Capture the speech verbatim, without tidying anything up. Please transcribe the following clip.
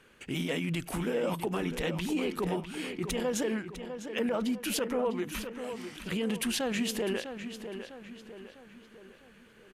Et il y a eu des couleurs, comment elle était habillée, comment... Et Thérèse, elle, elle leur dit tout simplement, mais rien de tout ça, juste elle...